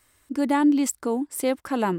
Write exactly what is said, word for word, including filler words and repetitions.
गोदान लिस्तखौ सेभ खालाम।